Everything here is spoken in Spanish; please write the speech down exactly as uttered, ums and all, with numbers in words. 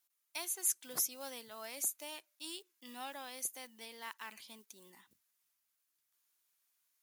Es exclusivo del oeste y noroeste de la Argentina.